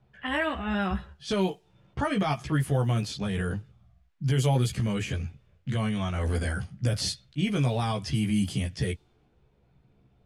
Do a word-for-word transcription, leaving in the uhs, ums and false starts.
I don't know. So probably about three, four months later, there's all this commotion going on over there. That's even the Loud T V can't take